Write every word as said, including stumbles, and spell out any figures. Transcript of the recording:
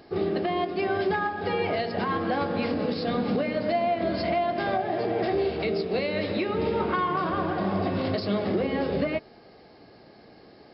That you love me as I love you, somewhere there's heaven, it's where you are, somewhere there